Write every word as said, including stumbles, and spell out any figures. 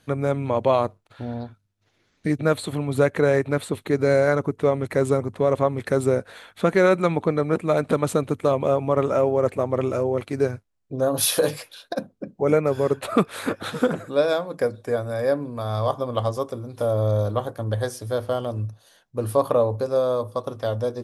كنا بنعمل مع بعض، مم. يتنافسوا في المذاكرة، يتنافسوا في كده، أنا كنت بعمل كذا، أنا كنت بعرف أعمل كذا. فاكر يا واد لما كنا بنطلع، أنت مثلا تطلع مرة الأول، أطلع مرة الأول كده؟ لا مش فاكر. ولا أنا برضه. لا يا عم، كانت يعني أيام واحدة من اللحظات اللي أنت الواحد كان بيحس فيها فعلا بالفخر وكده، فترة إعدادي